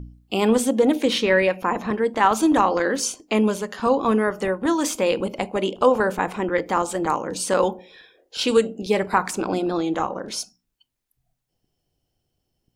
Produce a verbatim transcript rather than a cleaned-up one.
Anne was the beneficiary of five hundred thousand dollars and was the co-owner of their real estate with equity over five hundred thousand dollars. So she would get approximately a million dollars.